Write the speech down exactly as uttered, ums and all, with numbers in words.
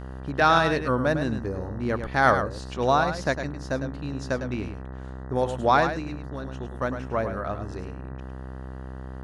He died at Ermenonville, near Paris, July second, seventeen seventy-eight, the most widely influential French writer of his age.